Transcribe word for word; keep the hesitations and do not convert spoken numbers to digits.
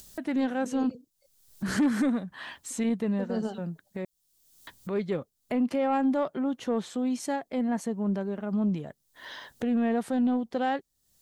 Tenías razón. Sí. Sí, tienes razón. Ok. Voy yo. ¿En qué bando luchó Suiza en la Segunda Guerra Mundial? Primero fue neutral,